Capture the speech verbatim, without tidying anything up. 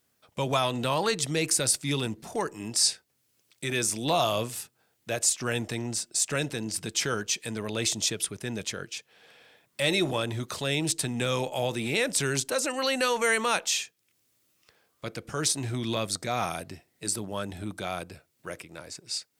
But while knowledge makes us feel important, it is love that strengthens strengthens the church and the relationships within the church. Anyone who claims to know all the answers doesn't really know very much. But the person who loves God is the one who God recognizes.